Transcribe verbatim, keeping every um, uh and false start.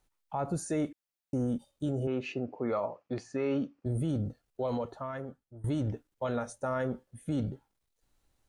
how to say the in Haitian Creole. You say vide one more time, vide one last time, vide.